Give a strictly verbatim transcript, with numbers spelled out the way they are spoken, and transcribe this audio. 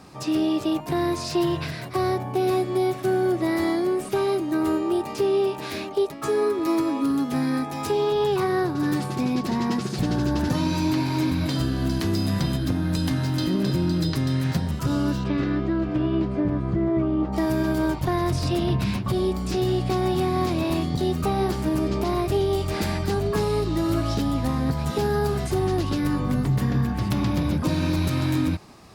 散りばし果てぬフランセの道、いつもの待ち合わせ場所へ、お茶の水水道橋、市ヶ谷駅で二人、雨の日は四ツ谷のカフェで